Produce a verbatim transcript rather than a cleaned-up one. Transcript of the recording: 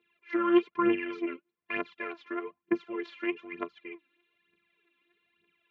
Sure is pretty, isn't it? Asked Astro, his voice strangely husky.